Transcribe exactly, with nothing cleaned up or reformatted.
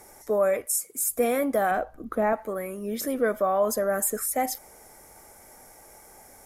sports, stand-up grappling usually revolves around successful